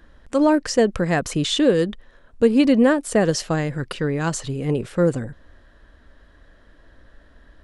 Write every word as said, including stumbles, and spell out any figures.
The lark said perhaps he should, but he did not satisfy her curiosity any further.